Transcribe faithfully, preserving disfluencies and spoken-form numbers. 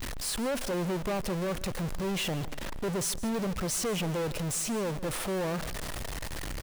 Swiftly he brought the work to completion with a speed and precision they had concealed before.